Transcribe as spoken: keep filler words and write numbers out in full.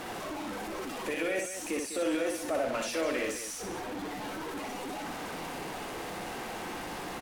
pero es que solo es para mayores.